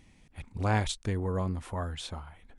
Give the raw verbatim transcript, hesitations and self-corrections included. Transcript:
At last they were on the far side.